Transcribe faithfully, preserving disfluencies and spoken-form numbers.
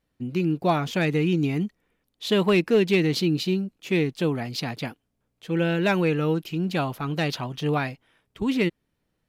稳定挂帅的一年，社会各界的信心却骤然下降。除了烂尾楼停缴房贷潮之外，凸显